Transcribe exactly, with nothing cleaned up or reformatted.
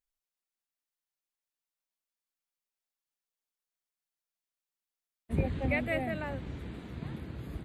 Quédate de ese lado.